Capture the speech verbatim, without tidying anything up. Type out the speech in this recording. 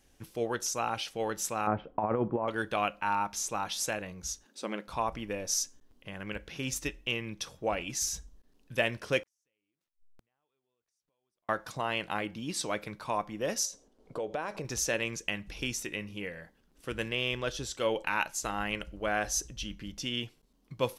forward slash forward slash autoblogger.app slash settings. So I'm going to copy this and I'm going to paste it in twice, then click our client I D so I can copy this, go back into settings and paste it in here. For the name, let's just go at sign Wes G P T. Before